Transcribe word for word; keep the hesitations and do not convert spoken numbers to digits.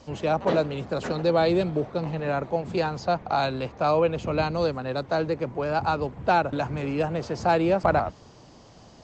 anunciadas por la administración de Biden buscan generar confianza al Estado venezolano de manera tal de que pueda adoptar las medidas necesarias para